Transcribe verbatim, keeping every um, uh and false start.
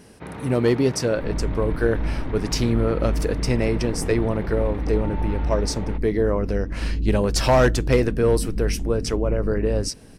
You know, maybe it's a it's a broker with a team of, of ten agents. They want to grow. They want to be a part of something bigger, or they're, you know, it's hard to pay the bills with their splits or whatever it is.